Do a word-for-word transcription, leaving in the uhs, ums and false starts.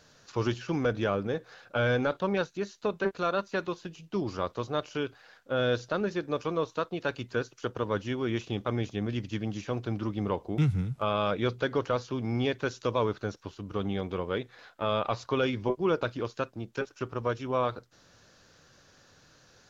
tworzyć szum medialny. Natomiast jest to deklaracja dosyć duża, to znaczy Stany Zjednoczone ostatni taki test przeprowadziły, jeśli mnie pamięć nie myli, w dziewięćdziesiątym drugim roku mhm. i od tego czasu nie testowały w ten sposób broni jądrowej, a z kolei w ogóle taki ostatni test przeprowadziła